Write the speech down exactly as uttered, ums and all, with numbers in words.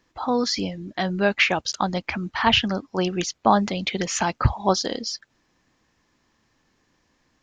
symposium and workshops on the compassionately responding to the psychosis.